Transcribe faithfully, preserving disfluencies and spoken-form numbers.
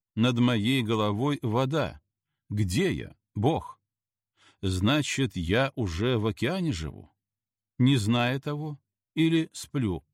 Над моей головой вода. Где я, Бог? Значит, я уже в океане живу? Не зная того? Или сплю,